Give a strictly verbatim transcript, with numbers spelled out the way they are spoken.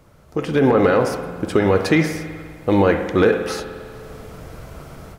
Put it in my mouth, between my teeth and my lips.